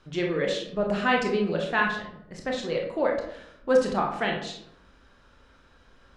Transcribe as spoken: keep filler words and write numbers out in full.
Gibberish, but the height of English fashion, especially at court, was to talk French.